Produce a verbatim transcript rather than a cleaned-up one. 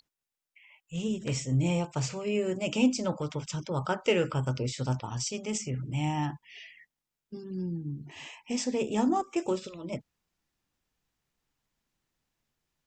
いいですね。やっぱそういうね、現地のことをちゃんと分かってる方と一緒だと安心ですよね。うん。え、それ山結構そのね、